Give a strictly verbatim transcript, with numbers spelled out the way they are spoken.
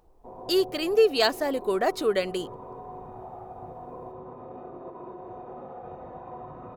ఈ క్రింది వ్యాసాలు కూడా చూడండి.